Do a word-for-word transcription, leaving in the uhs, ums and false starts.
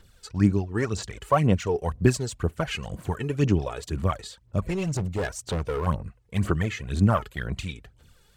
legal, real estate, financial, or business professional for individualized advice. Opinions of guests are their own. Information is not guaranteed.